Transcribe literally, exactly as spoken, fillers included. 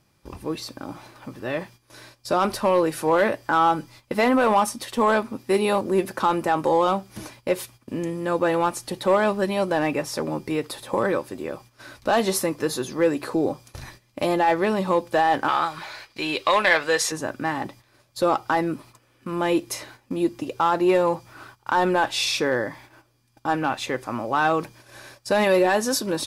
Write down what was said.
voicemail over there. So I'm totally for it. Um, if anybody wants a tutorial video, leave a comment down below. If nobody wants a tutorial video, then I guess there won't be a tutorial video. But I just think this is really cool. And I really hope that um, the owner of this isn't mad. So I might mute the audio. I'm not sure. I'm not sure if I'm allowed. So anyway, guys, this was Mister